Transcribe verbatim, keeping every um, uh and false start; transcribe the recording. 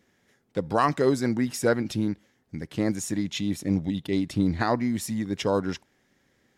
the Broncos in week seventeen, and the Kansas City Chiefs in week eighteen. How do you see the Chargers